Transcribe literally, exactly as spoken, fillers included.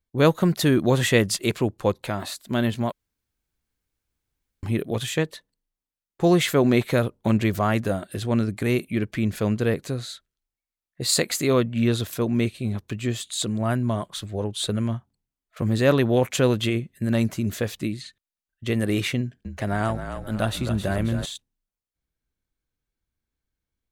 Welcome to Watershed's April podcast. My name's Mark. I'm here at Watershed. Polish filmmaker Andrzej Wajda is one of the great European film directors. His sixty-odd years of filmmaking have produced some landmarks of world cinema. From his early war trilogy in the nineteen fifties, Generation, Canal, and Ashes and Diamonds,